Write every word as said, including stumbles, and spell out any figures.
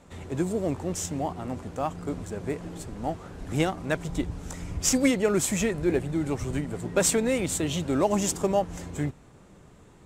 et de vous rendre compte six mois, un an plus tard que vous n'avez absolument rien appliqué. Si oui, eh bien le sujet de la vidéo d'aujourd'hui va vous passionner. Il s'agit de l'enregistrement d'une